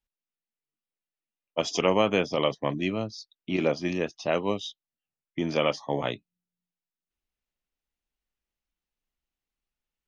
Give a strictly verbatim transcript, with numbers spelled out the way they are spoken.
Es troba des de les Maldives i les illes Chagos fins a les Hawaii.